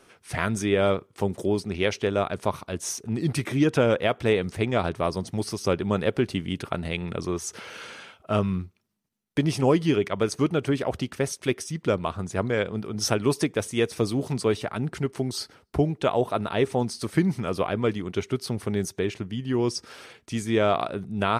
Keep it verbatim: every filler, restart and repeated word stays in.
Fernseher vom großen Hersteller einfach als ein integrierter Airplay-Empfänger halt war. Sonst musstest du halt immer ein Apple T V dranhängen. Also es ähm, bin ich neugierig, aber es wird natürlich auch die Quest flexibler machen. Sie haben ja, und, und es ist halt lustig, dass die jetzt versuchen, solche Anknüpfungspunkte auch an iPhones zu finden. Also einmal die Unterstützung von den Spatial Videos, die sie ja nach